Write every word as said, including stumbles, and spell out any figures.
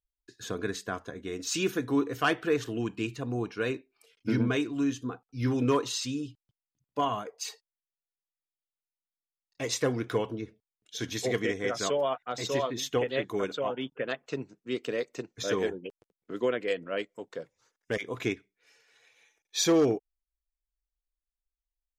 So I'm going to start it again. See if it go. If I press low data mode, right, you mm-hmm. might lose my. You will not see, but it's still recording you. So just to okay, give you a heads I saw, up, I it's saw just it stops it going. I saw up. reconnecting, reconnecting. So right, we we're going again, right? Okay, right, okay. So